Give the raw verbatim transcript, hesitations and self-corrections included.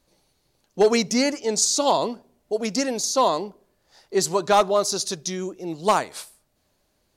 What we did in song, what we did in song is what God wants us to do in life.